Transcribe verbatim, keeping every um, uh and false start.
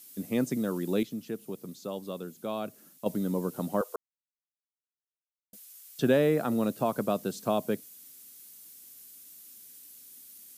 enhancing their relationships with themselves, others, God, helping them overcome heartbreak. Today, I'm going to talk about this topic.